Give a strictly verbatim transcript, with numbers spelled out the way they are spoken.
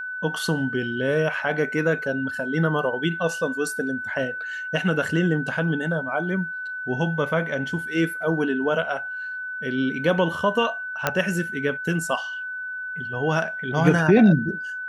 اقسم بالله حاجه كده كان مخلينا مرعوبين اصلا في وسط الامتحان. احنا داخلين الامتحان من هنا يا معلم، وهوبا فجاه نشوف ايه في اول الورقه؟ الاجابه الخطا هتحذف اجابتين صح. اللي هو اللي هو انا. اجابتين؟